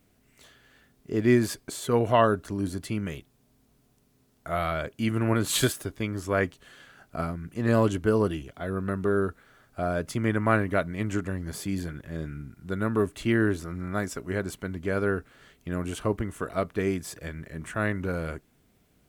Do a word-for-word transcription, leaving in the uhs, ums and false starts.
It is so hard to lose a teammate. Uh, even when it's just the things like um, ineligibility. I remember uh, a teammate of mine had gotten injured during the season, and the number of tears and the nights that we had to spend together, you know, just hoping for updates and, and trying to